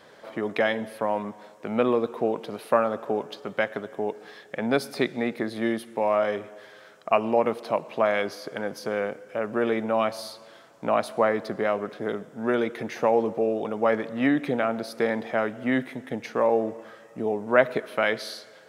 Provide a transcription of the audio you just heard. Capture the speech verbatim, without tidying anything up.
your game from the middle of the court to the front of the court to the back of the court. And this technique is used by a lot of top players, and it's a, a really nice, nice way to be able to really control the ball in a way that you can understand how you can control your racket face